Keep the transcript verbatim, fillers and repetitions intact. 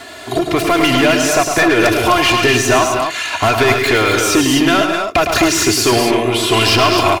groupe familial s'appelle La Frange d'Elsa, avec euh, Céline, Patrice son, son gendre,